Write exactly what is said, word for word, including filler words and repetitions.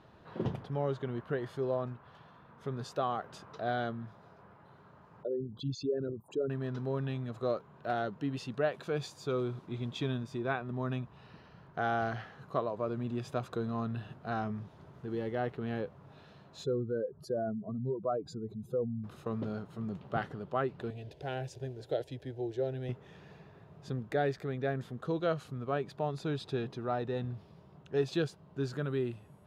tomorrow's going to be pretty full on from the start. Um, I think G C N are joining me in the morning. I've got uh, B B C Breakfast, so you can tune in and see that in the morning. Uh, quite a lot of other media stuff going on. Um, there'll be a guy coming out so that um, on a motorbike, so they can film from the from the back of the bike going into Paris. I think there's quite a few people joining me. Some guys coming down from Koga, from the bike sponsors, to to ride in. It's just there's going to be